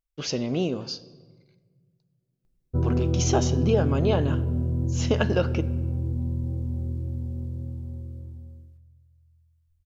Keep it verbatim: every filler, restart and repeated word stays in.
tus enemigos. Porque quizás el día de mañana sean los que